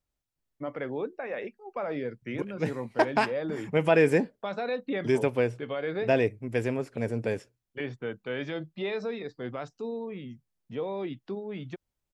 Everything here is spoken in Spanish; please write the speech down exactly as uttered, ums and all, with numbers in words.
una pregunta y ahí como para divertirnos y romper el hielo y Me parece. pasar el Listo, tiempo. pues. ¿Te parece? Dale, empecemos con eso entonces. Listo, entonces yo empiezo y después vas tú y yo y tú y yo.